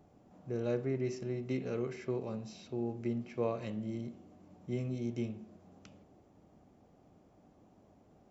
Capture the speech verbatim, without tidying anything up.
the library recently did a roadshow on Soo Bin Chua and Ying E Ding